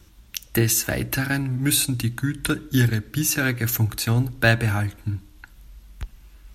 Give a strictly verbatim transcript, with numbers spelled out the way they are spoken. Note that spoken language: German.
Des Weiteren müssen die Güter ihre bisherige Funktion beibehalten.